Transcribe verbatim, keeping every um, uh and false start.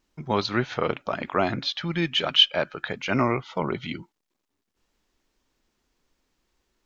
was referred by Grant to the Judge Advocate General for review.